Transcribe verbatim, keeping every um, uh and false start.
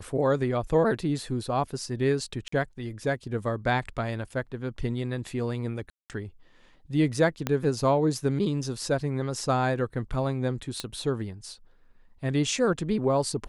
four. The authorities whose office it is to check the executive are backed by an effective opinion and feeling in the country. The executive is always the means of setting them aside or compelling them to subservience, and is sure to be well supported